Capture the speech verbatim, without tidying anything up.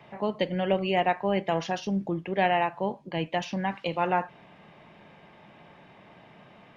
teknologiarako eta osasun kulturaleko gaitasunak ebaluatzeko